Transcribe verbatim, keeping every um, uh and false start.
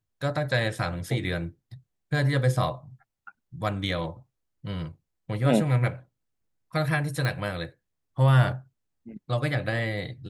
ก็ตั้งใจสามถึงสี่เดือนเพื่อที่จะไปสอบวันเดียวอืมผมคิดอืมว่าช่วงนั้นแบบค่อนข้างที่จะหนักมากเลยเพราะว่าเราก็อยากได้